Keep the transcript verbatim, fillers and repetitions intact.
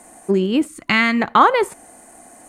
fleece. And honestly,